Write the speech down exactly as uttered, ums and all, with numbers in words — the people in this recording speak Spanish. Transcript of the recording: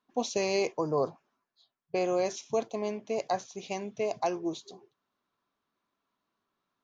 No posee olor, pero es fuertemente astringente al gusto.